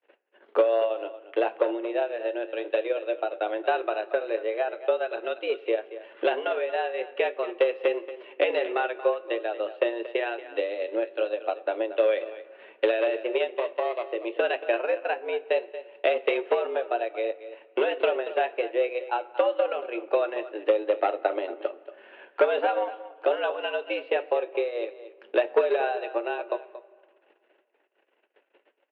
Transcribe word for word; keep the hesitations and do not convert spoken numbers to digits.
con las comunidades de nuestro interior departamental para hacerles llegar todas las noticias, las novedades que acontecen en el marco de la docencia de nuestro departamento B. El agradecimiento a todas las emisoras que retransmiten este informe para que nuestro mensaje llegue a todos los rincones del departamento. Comenzamos con una buena noticia porque la Escuela de Jornada